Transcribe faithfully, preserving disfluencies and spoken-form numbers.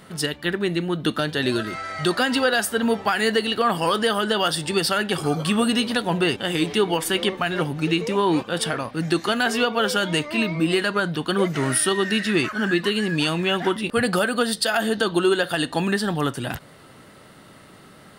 Jacket पिंधि मु दुकान चली गली। दुकान जीवा रास्ते मु पानी देखली कौन हलदिया हलदिया बासुची बे साला के होगी बोगी देछि ना कोन बे हेइतियो वर्षा के पानी रे होगी देथिबो छाड़ो। दुकान आसीबा पर साला देखली बिलेटा पर दुकान को ध्वंस को दीछि बे माने भीतर के मियाऊ मियाऊ करछि। फेटे घर को चाह हे तो गुलगुला खाली कॉम्बिनेशन भलो थिला।